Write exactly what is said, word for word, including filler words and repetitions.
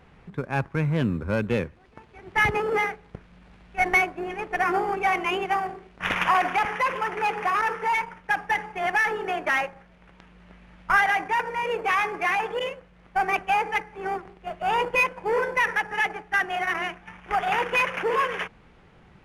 to apprehend her death. चिंता नहीं है कि मैं जीवित रहूं या नहीं रहूं, और जब तक मुझ में सांस है तब तक सेवा ही नहीं जाए, और जब मेरी जान जाएगी तो मैं कह सकती हूँ कि एक एक खून का खतरा जितना मेरा है वो एक एक खून